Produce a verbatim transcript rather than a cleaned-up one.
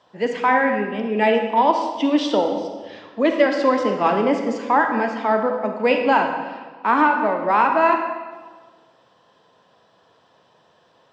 This higher union, uniting all Jewish souls with their source in godliness, his heart must harbor a great love, ahava rabbah,